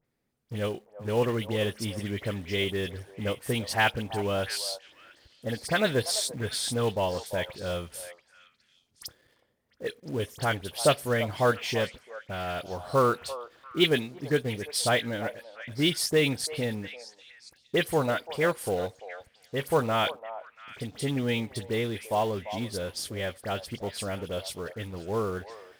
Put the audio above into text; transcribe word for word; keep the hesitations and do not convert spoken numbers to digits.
You know, the older we get, it's easy to become jaded. You know, things happen to us. And it's kind of this, this snowball effect of, it, with times of suffering, hardship, uh, or hurt, even the good things, excitement. These things can, if we're not careful, if we're not continuing to daily follow Jesus, we have God's people surrounded us, we're in the Word,